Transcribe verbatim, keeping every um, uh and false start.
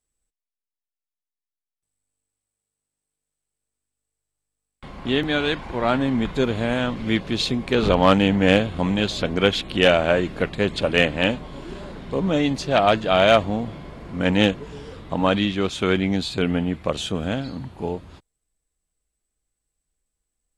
ये मेरे पुराने मित्र हैं। वीपी सिंह के ज़माने में हमने संघर्ष किया है, इकट्ठे चले हैं, तो मैं इनसे आज आया हूँ। मैंने हमारी जो स्वेरिंग इन सेरेमनी परसों हैं उनको